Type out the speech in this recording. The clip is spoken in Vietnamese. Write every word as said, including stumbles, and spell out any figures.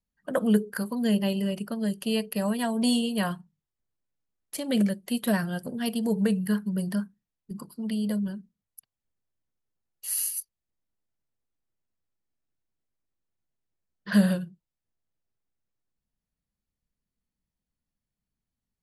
Có động lực, có con người này lười thì con người kia kéo nhau đi ấy nhở. Chứ mình là thi thoảng là cũng hay đi một mình cơ, một mình thôi, mình cũng không đi đông lắm.